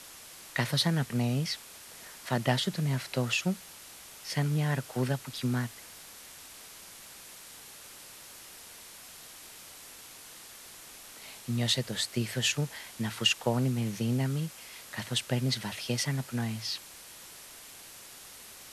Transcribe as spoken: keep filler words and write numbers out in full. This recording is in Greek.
Καθώς αναπνέεις, φαντάσου τον εαυτό σου σαν μια αρκούδα που κοιμάται. Νιώσε το στήθος σου να φουσκώνει με δύναμη καθώς παίρνεις βαθιές αναπνοές.